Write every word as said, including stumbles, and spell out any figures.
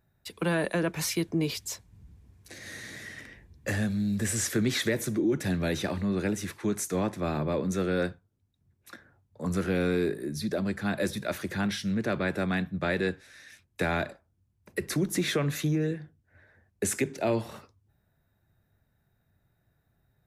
Oder äh, da passiert nichts? Ähm, das ist für mich schwer zu beurteilen, weil ich ja auch nur so relativ kurz dort war. Aber unsere unsere Südamerika- äh, südafrikanischen Mitarbeiter meinten beide, da tut sich schon viel. Es gibt auch